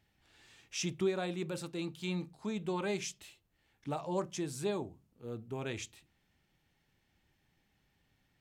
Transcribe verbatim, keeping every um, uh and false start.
Și tu erai liber să te închini cui dorești, la orice zeu dorești.